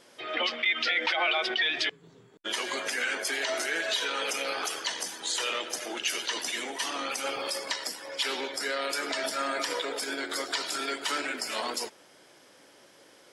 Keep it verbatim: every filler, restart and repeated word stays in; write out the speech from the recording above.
लोग कहते बेचारा, जरा पूछो तो क्यों हारा, जब प्यार मिला तो दिल का कत्ल करना।